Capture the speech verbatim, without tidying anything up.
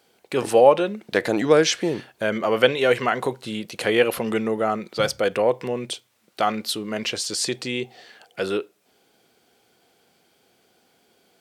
geworden. Der kann überall spielen. Ähm, aber wenn ihr euch mal anguckt, die, die Karriere von Gündogan, sei es bei Dortmund, dann zu Manchester City, also